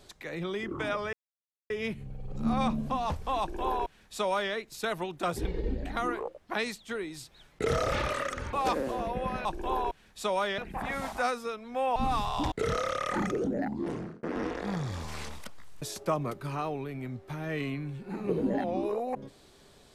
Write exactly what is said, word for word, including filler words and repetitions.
Scaly belly. Oh, ho, ho, ho. So I ate several dozen carrot pastries. Oh, oh, oh. So I ate a few dozen more. Oh. Stomach howling in pain. Oh.